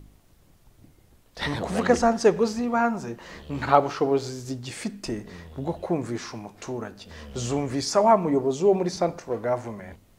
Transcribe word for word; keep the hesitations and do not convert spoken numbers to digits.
kuvuga za nzego z'ibanze nta bushobozi zigifite bwo kumvisha umuturage zumvisa wa muyobozi wo muri central government